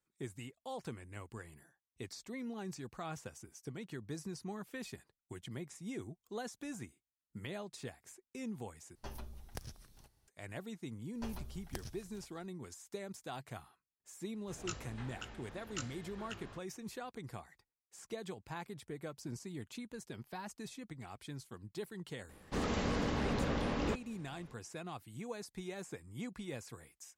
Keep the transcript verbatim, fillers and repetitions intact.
is the ultimate no-brainer. It streamlines your processes to make your business more efficient, which makes you less busy. Mail checks, invoices, and everything you need to keep your business running with Stamps dot com. Seamlessly connect with every major marketplace and shopping cart. Schedule package pickups and see your cheapest and fastest shipping options from different carriers. eighty-nine percent off U S P S and U P S rates.